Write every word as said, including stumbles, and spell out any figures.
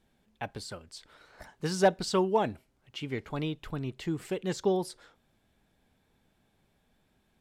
episodes. This is episode one. Achieve your twenty twenty-two fitness goals.